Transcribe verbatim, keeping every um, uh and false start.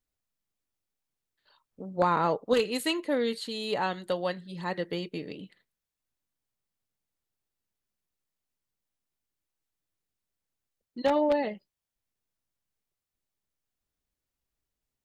Wow. Wait, isn't Karuchi um the one he had a baby with? No way.